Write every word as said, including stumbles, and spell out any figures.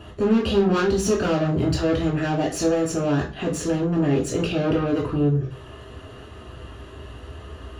Then there came one to Sir Gawain and told him how that Sir Launcelot had slain the knights and carried away the queen.